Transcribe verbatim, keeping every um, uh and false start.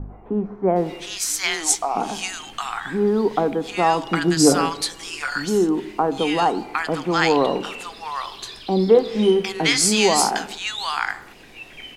He says, he says you, are. you are. You are the salt of the, the earth. You are the you light, are of, the the light of the world. And this use, and of, this you use of you are